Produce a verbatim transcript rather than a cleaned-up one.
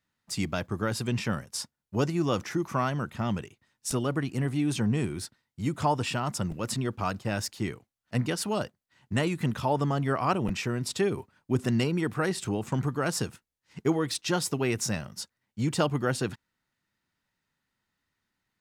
To you by Progressive Insurance. Whether you love true crime or comedy, celebrity interviews or news, you call the shots on what's in your podcast queue. And guess what? Now you can call them on your auto insurance too with the Name Your Price tool from Progressive. It works just the way it sounds. You tell Progressive